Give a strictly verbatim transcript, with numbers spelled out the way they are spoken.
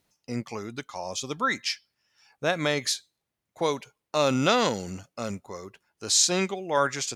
include the cause of the breach. That makes, quote, unknown, unquote, the single largest